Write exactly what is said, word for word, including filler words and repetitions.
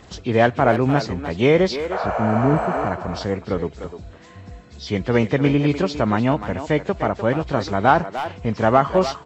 Ideal para alumnas en talleres o como multi para conocer el producto. ciento veinte mililitros, tamaño perfecto para poderlo trasladar en trabajos